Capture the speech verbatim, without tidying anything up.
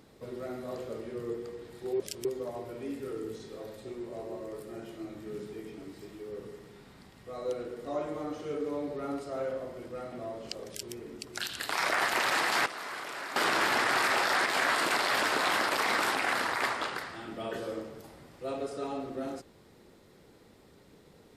The Grand Out of Europe who are the leaders of two of our national jurisdictions in Europe. Brother Carl-Johan Sjöblom, grandsire of the Grand Lodge of Sweden. And Brother Rabastan, grandsire